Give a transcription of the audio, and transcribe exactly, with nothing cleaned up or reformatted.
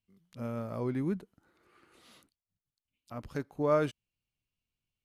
euh, à Hollywood. Après quoi,